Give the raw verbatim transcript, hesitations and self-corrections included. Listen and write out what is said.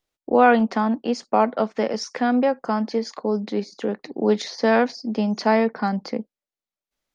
Warrington is part of the Escambia County School District, which serves the entire county.